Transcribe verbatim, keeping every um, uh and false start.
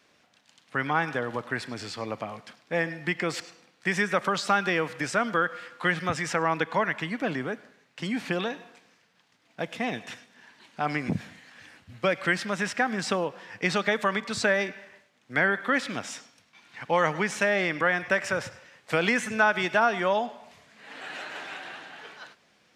reminder what Christmas is all about. And because this is the first Sunday of December, Christmas is around the corner. Can you believe it? Can you feel it? I can't. I mean, but Christmas is coming, so it's okay for me to say, Merry Christmas. Or as we say in Bryan, Texas, Feliz Navidad, y'all.